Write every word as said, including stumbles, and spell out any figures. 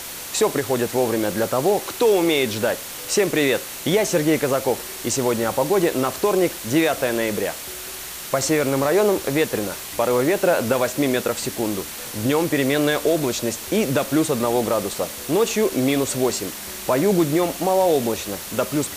Все приходит вовремя для того, кто умеет ждать. Всем привет! Я Сергей Казаков. И сегодня о погоде на вторник, девятое ноября. По северным районам ветрено. Порывы ветра до восьми метров в секунду. Днем переменная облачность и до плюс одного градуса. Ночью минус восемь. По югу днем малооблачно, до плюс